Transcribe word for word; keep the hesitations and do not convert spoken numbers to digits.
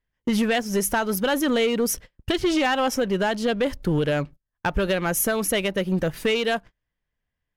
de diversos estados brasileiros prestigiaram a solenidade de abertura. A programação segue até quinta-feira,